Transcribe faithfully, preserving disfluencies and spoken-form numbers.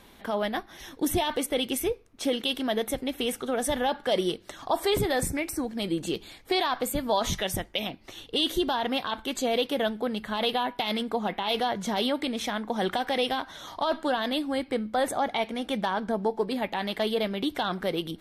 रखा हुआ है ना, उसे आप इस तरीके से छिलके की मदद से अपने फेस को थोड़ा सा रब करिए और फिर से दस मिनट सूखने दीजिए, फिर आप इसे वॉश कर सकते हैं। एक ही बार में आपके चेहरे के रंग को निखारेगा, टैनिंग को हटाएगा, झाइयों के निशान को हल्का करेगा और पुराने हुए पिंपल्स और एक्ने के दाग धब्बों को भी हटाने का ये रेमेडी काम करेगी।